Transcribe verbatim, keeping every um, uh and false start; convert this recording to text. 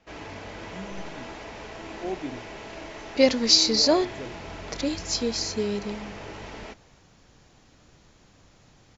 первый сезон третья серия